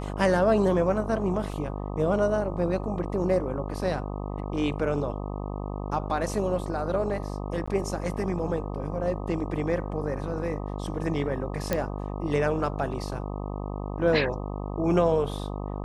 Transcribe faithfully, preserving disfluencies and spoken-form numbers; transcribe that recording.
a la vaina, me van a dar mi magia, me van a dar, me voy a convertir en un héroe, lo que sea. Y, pero no, aparecen unos ladrones, él piensa, este es mi momento, es hora de, de mi primer poder, eso es de subir de nivel, lo que sea, y le dan una paliza. Luego, unos,